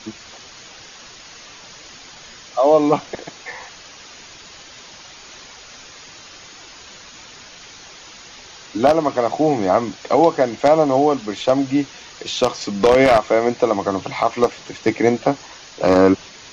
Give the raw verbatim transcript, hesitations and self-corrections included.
اه والله. لا لما كان اخوهم يا عم، هو كان فعلا هو البرشمجي، الشخص الضايع، فاهم انت لما كانوا في الحفله، في تفتكر انت؟ آه،